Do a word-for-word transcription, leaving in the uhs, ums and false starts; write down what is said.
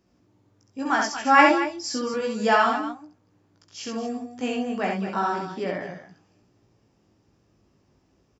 You must try Surya Chung Ting when you are here.